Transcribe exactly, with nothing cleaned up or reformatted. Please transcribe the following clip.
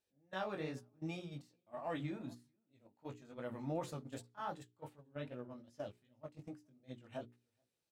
nowadays need or, or use, you know, coaches or whatever, more so than just, ah, just go for a regular run myself. You know, what do you think is the major help?